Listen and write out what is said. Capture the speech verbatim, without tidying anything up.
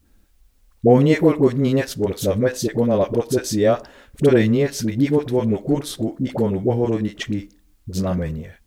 Po niekoľko dní neskôr sa v meste konala procesia, v ktorej niesli divotvornú kurdskú ikonu Bohorodičky znamenie.